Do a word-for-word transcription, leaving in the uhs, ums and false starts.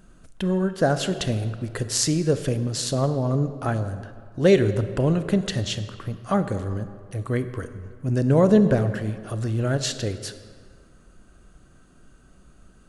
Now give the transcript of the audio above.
Afterwards ascertained we could see the famous San Juan Island, later the bone of contention between our government and Great Britain, when the northern boundary of the United States